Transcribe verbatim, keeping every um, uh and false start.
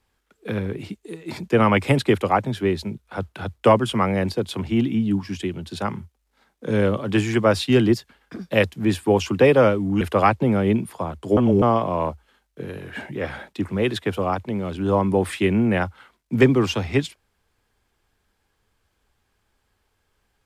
øh, den amerikanske efterretningsvæsen har, har dobbelt så mange ansatte som hele E U-systemet til sammen. Øh, og det synes jeg bare siger lidt, at hvis vores soldater er ude efterretninger ind fra droner og øh, ja, diplomatiske efterretninger osv., om hvor fjenden er, hvem vil du så helst